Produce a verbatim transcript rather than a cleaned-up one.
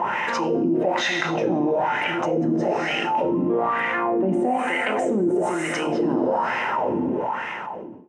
Infection control and dental technique. They say that excellence is in the detail.